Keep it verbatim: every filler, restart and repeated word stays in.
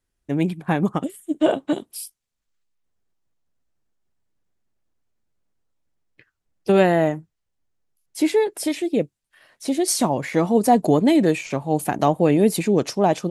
能明白吗？对，其实其实也，其实小时候在国内的时候反倒会，因为其实我出来出